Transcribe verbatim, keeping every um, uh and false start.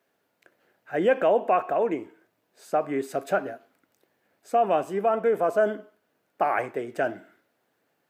係一九八九年十月十七日，三藩市灣區發生大地震。